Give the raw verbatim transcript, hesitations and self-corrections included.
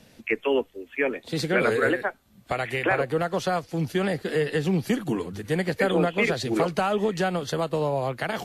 que todo funcione. Sí, sí, claro. La naturaleza... Eh... Para que claro. para que una cosa funcione es, es un círculo, tiene que estar una cosa, círculo. Si falta algo ya no se va todo al carajo.